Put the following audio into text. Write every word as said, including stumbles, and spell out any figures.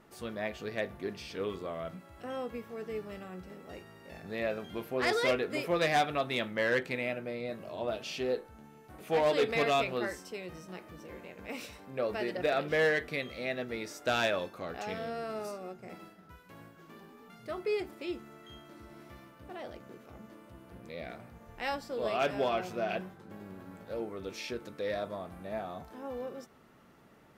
Swim actually had good shows on. Oh, before they went on to like yeah. Yeah, before they I started, like the, before they have it on the American anime and all that shit. Before actually, all they American put on was cartoons is not considered anime. No, the, the, the American anime style cartoons. Oh, okay. Don't be a thief. But I like Lupin. Yeah. I also well, like. Well, I'd um, watch that over the shit that they have on now. Oh, what was?